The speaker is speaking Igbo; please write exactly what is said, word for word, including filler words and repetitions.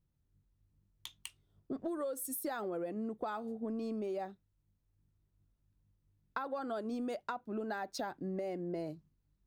Mkpụrụ osisi a nwere nnukwu ahụhụ n'ime ya. Agwọ nọ n'ime apụl na-acha mmemme.